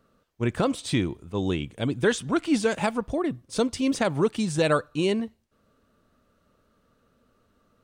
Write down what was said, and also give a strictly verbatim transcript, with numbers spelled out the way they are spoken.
when it comes to the league. I mean, there's rookies that have reported. Some teams have rookies that are in